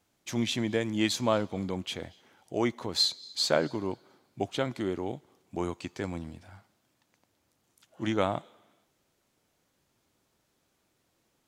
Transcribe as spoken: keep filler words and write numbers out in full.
중심이 된 예수마을 공동체 오이코스 쌀그룹 목장교회로 모였기 때문입니다. 우리가